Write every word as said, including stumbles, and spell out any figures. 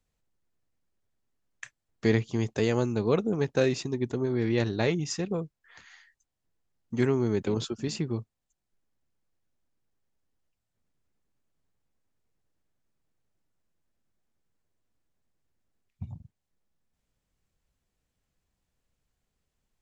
Pero es que me está llamando gordo, me está diciendo que tome bebidas light y cero. Yo no me meto en su físico.